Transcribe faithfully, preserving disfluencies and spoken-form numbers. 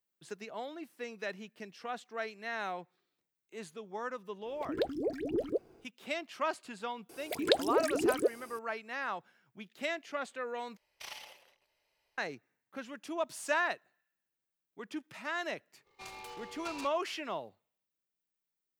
that the only thing that he can trust right now is the word of the Lord. He can't trust his own thinking. A lot of us have to remember right now, we can't trust our own thinking because we're too upset. We're too panicked. We're too emotional.